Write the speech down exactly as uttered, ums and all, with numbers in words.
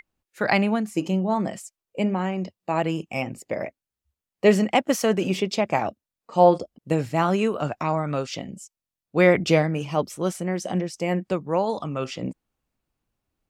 for anyone seeking wellness in mind, body, and spirit. There's an episode that you should check out called The Value of Our Emotions, where Jeremy helps listeners understand the role emotions